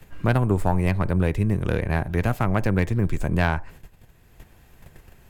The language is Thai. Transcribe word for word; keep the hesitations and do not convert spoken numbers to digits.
ไม่ต้องดูฟ้องแย้งของจำเลยที่หนึ่งเลยนะหรือถ้าฟังว่าจำเลยที่หนึ่งผิดสัญญา